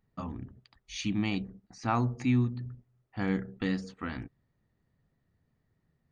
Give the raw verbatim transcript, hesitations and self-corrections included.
Um, she made Saltude her best friend.